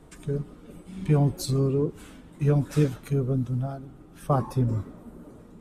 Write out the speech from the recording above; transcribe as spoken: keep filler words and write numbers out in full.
Porque peão tesouro, ele teve que abandonar Fátima.